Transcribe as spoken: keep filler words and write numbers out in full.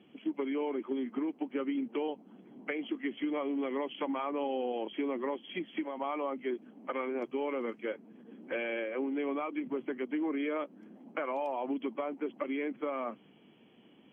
superiore con il gruppo che ha vinto, penso che sia una, una grossa mano, sia una grossissima mano anche per l'allenatore, perché è un neonato in questa categoria, però ha avuto tanta esperienza